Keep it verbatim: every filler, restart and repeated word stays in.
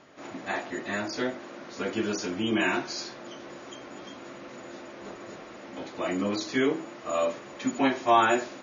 accurate answer. So that gives us a V max, multiplying those two, of two point five